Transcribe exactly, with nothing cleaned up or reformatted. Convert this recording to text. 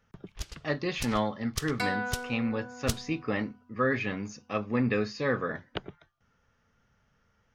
Additional improvements came with subsequent versions of Windows Server.